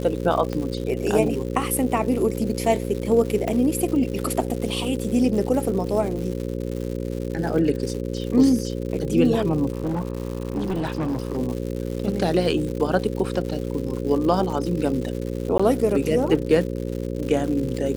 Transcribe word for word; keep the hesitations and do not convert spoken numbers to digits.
فيها قطمه يعني أيوة. احسن تعبير قلتيه بتفرفت هو كده. انا نفسي اكل الكفته بتاعت الحياتي دي اللي بناكلها في المطاعم دي. انا اقول لك يا ستي بصي تجيبي اللحمه المفرومه تجيبي اللحمه المفرومه تحطي عليها ايه بهارات الكفته بتاعت كنور والله العظيم جامده والله جربتيها بجد بجد جامده